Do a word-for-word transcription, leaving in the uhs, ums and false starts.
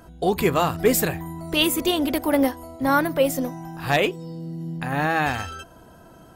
ஓகேவா? பேசுறேன். பேசிட்டு என்கிட்ட கொடுங்க, நானும் பேசணும். ஹை. ஆ